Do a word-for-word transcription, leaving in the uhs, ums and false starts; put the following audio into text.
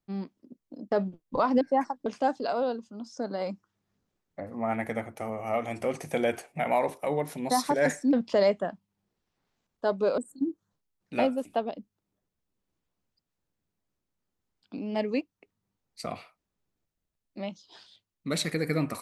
مم. طب واحدة فيها حرف قلتها في الأول ولا في النص ولا ايه؟ ما انا كده كنت هقولها، انت قلت ثلاثة، لا معروف اول في فيها النص في حرف الاخر. السين بثلاثة. طب قولي. لا. عايزة استبعد. النرويج. صح. ماشي. باشا كده كده انت